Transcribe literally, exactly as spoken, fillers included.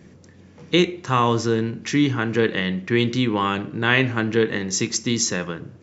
eight thousand three hundred and twenty one nine hundred and sixty seven